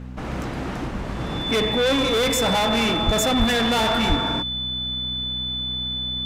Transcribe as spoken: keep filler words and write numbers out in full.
कि कोई एक सहाबी, कसम है अल्लाह की,